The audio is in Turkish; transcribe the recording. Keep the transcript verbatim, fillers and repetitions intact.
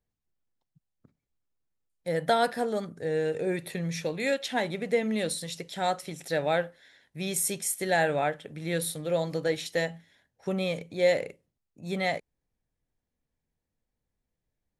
E, daha kalın e, öğütülmüş oluyor. Çay gibi demliyorsun. İşte kağıt filtre var. V altmışlar var. Biliyorsundur. Onda da işte Huni'ye yine